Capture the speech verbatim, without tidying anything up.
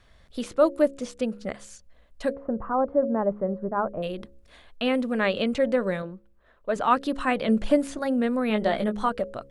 He spoke with distinctness, took some palliative medicines without aid, and when I entered the room, was occupied in penciling memoranda in a pocketbook.